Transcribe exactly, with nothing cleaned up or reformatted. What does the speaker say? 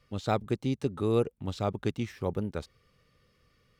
مسابقتی تہٕ غٲر مسابقتی شعبن